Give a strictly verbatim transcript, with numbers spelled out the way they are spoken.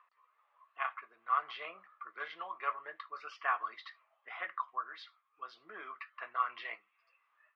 After the Nanjing Provisional Government was established, the headquarters was moved to Nanjing.